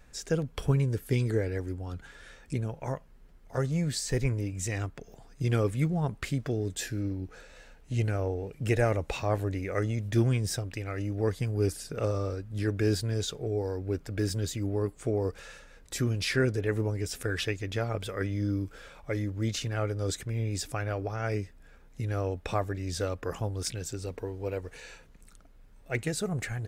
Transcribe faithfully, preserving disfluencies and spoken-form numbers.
Instead of pointing the finger at everyone, you know, are are you setting the example? You know, if you want people to, you know, get out of poverty, are you doing something? Are you working with uh, your business or with the business you work for to ensure that everyone gets a fair shake of jobs? Are you are you reaching out in those communities to find out why, you know, poverty's up or homelessness is up or whatever? I guess what I'm trying